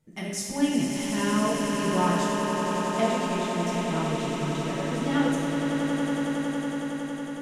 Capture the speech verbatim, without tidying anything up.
and explaining how we watch education and technology come together. Because now it's